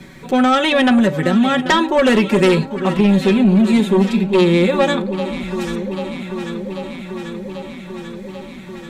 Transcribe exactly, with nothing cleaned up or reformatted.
போனாலும் இவன் நம்மள விட மாட்டான் போல இருக்குதே அப்படின்னு சொல்லி மூஞ்சிய சுழிச்சுக்கிட்டே வரான்.